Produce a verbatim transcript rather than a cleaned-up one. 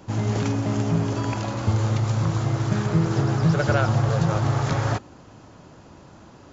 こちらからお願いします。